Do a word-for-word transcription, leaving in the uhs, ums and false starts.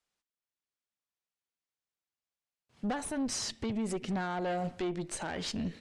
Was sind Babysignale, Babyzeichen?